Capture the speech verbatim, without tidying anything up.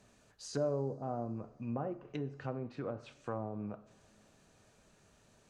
So um, Mike is coming to us from